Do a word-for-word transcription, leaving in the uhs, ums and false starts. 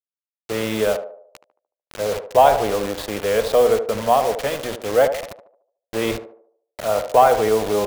the, uh, the flywheel you see there, so that the model changes direction. The uh, flywheel will